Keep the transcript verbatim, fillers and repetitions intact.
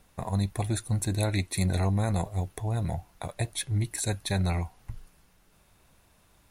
Oni povis konsideri ĝin romano aŭ poemo, aŭ eĉ miksa ĝenro.